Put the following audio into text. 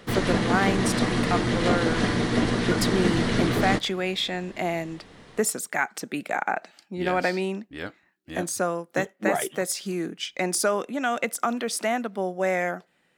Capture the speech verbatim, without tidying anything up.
for the lines to become blurred between infatuation and this has got to be God. You yes. know what I mean? Yeah. yeah. And so that that's right. that's huge. And so, you know, it's understandable where